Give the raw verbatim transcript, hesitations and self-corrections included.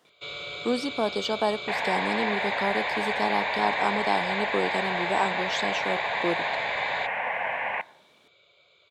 روزی پادشاه برای پوست کندن میوه کار تیزی طلب کرد، اما در حین بریدن میوه انگشتش را برید.